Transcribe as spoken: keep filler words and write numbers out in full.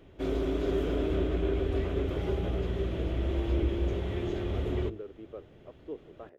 افسوس ہوتا ہے